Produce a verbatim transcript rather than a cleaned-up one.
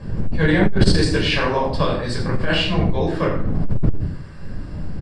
Her younger sister Charlotta is a professional golfer.